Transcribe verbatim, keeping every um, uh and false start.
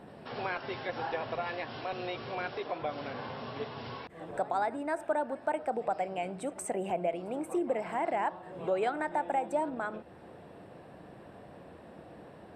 Menikmati kesejahteraannya, menikmati pembangunan. Kepala Dinas Perabutper Kabupaten Nganjuk, Sri Handari Ningsih berharap Boyong Natapraja mampu